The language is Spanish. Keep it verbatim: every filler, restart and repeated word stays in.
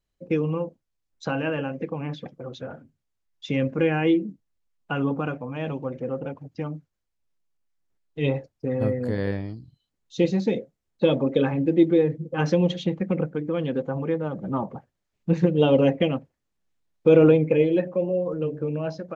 que uno sale adelante con eso, pero o sea, siempre hay algo para comer o cualquier otra cuestión. Ok. Este, sí, sí, sí. O sea, porque la gente tipo, hace muchos chistes con respecto a baño, te estás muriendo de hambre. No, pues, la verdad es que no. Pero lo increíble es como lo que uno hace